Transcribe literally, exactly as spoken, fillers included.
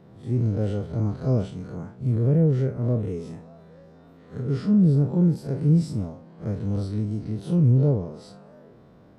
с видом даже автомат Калашникова, не говоря уже об обрезе. Капюшон незнакомец так и не снял, поэтому разглядеть лицо не удавалось.